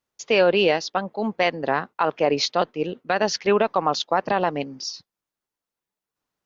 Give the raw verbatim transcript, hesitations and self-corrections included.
Aquestes teories van comprendre el que Aristòtil va descriure com els quatre elements.